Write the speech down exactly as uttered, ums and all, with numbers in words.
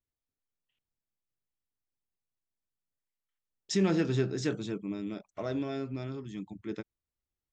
Sí, no, es cierto, es cierto, es cierto, es cierto. No, no- ahora mismo no hay no hay una solución completa.